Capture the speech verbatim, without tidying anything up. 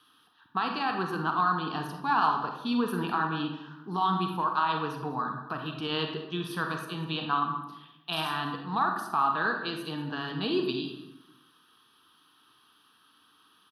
My dad was in the Army as well, but he was in the Army long before I was born, but he did do service in Vietnam. And Mark's father is in the Navy.